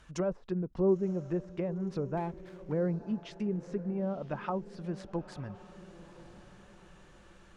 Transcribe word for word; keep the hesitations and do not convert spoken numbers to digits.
dressed in the clothing of this gens or that, wearing each the insignia of the house of his spokesman.